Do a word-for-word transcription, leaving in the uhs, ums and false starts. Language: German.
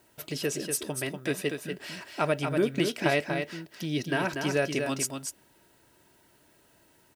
Instrument, Instrument befinden, befinden, aber die, aber Möglichkeiten, die, Möglichkeiten, die nach, nach dieser Demonstration